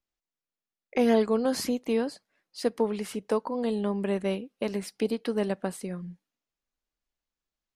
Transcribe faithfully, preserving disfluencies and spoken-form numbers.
En algunos sitios se publicitó con el nombre de "El espíritu de la pasión".